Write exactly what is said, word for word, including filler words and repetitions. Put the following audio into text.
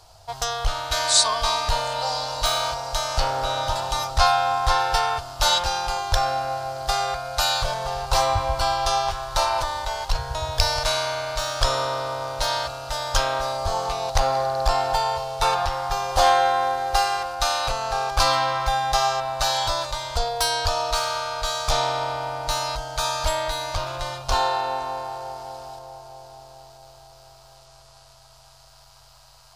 song of love.